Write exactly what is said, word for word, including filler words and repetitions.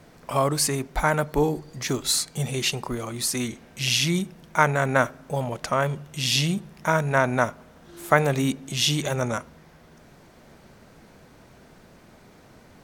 How to say pineapple juice in Haitian Creole? You say jus ananas. One more time, jus ananas. Finally, jus ananas.